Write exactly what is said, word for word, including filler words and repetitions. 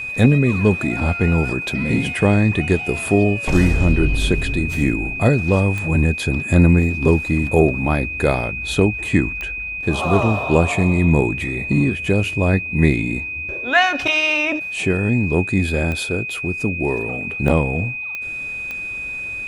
Enemy Loki hopping over to me. He's trying to get the full three hundred sixty view. I love when it's an enemy Loki. Oh my god, so cute. His little blushing emoji. He is just like me. Loki! Sharing Loki's assets with the world. No.